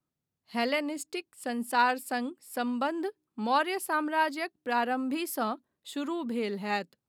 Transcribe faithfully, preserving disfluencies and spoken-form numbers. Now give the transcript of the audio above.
Hellenistic संसार सङ्ग सम्बन्ध मौर्य साम्राज्यक प्रारम्भहिसँ शुरू भेल होयत।